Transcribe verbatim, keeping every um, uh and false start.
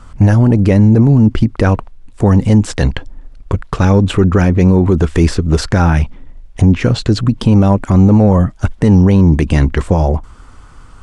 Now and again the moon peeped out for an instant, but clouds were driving over the face of the sky, and just as we came out on the moor, a thin rain began to fall.